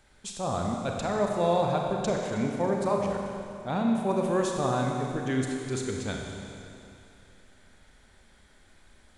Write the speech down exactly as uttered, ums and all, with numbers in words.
Each time, a tariff law had protection for its object, and for the first time it produced discontent.